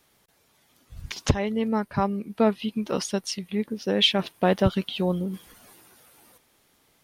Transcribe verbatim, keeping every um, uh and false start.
Die Teilnehmer kamen überwiegend aus der Zivilgesellschaft beider Regionen.